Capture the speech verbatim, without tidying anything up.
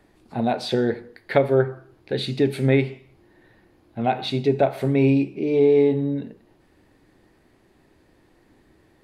and that's her cover that she did for me. And that she did that for me in